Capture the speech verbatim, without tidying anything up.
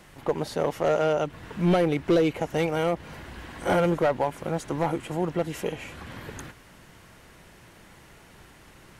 I've got myself uh, mainly bleak, I think now. And let me grab one for it. That's the roach of all the bloody fish.